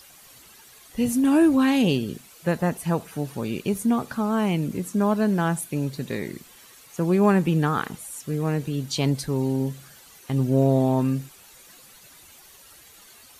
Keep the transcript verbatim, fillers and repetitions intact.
There's no way that that's helpful for you. It's not kind. It's not a nice thing to do. So we want to be nice. We want to be gentle and warm.